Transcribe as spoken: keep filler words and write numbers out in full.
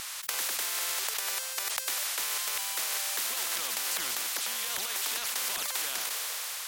Welcome to the G L H F Podcast.